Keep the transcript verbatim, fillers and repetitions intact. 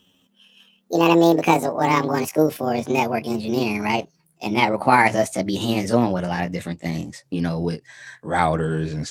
You know what I mean? Because what I'm going to school for is network engineering, right? And that requires us to be hands-on with a lot of different things, you know, with routers and